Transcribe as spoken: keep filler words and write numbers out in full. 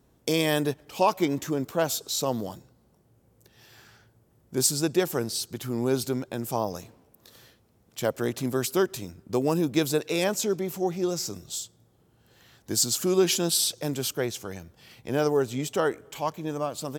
and talking to impress someone. This is the difference between wisdom and folly. Chapter eighteen, verse thirteen, the one who gives an answer before he listens. This is foolishness and disgrace for him. In other words, you start talking to them about something